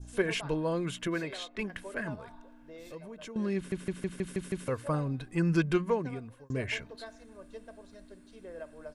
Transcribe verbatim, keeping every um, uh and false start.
fish belongs to an extinct family, of which only fifty are found in the Devonian formations.